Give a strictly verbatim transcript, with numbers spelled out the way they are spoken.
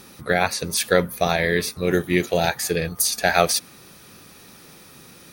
grass and scrub fires, motor vehicle accidents, to house